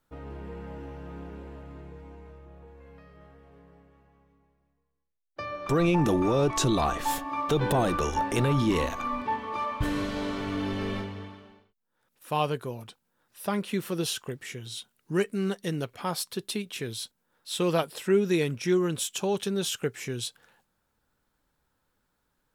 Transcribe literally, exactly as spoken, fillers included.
Bringing the Word to life, the Bible in a year. Father God, thank you for the Scriptures, written in the past to teach us, so that through the endurance taught in the Scriptures,